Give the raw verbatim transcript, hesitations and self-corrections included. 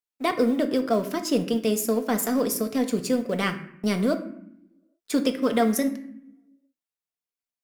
đáp ứng được yêu cầu phát triển kinh tế số và xã hội số theo chủ trương của Đảng, Nhà nước. Chủ tịch Hội đồng Dân